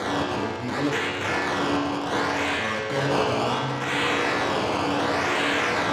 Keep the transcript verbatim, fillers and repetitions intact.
thì cái lực